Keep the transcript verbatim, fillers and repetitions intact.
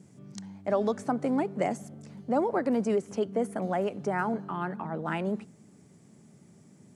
It'll look something like this. Then what we're gonna do is take this and lay it down on our lining piece.